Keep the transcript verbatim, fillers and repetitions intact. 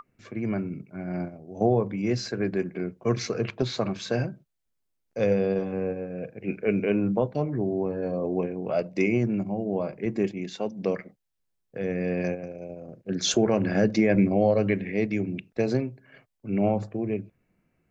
فريمان آه، وهو بيسرد القصة القصة نفسها. آه، ال- ال- البطل و- و- وقد إيه إن هو قدر يصدر آه، الصورة الهادية، إن هو راجل هادي ومتزن، وإن هو في طول